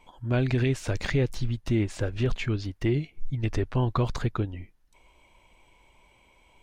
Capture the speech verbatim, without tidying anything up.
Malgré sa créativité et sa virtuosité, il n'était pas encore très connu.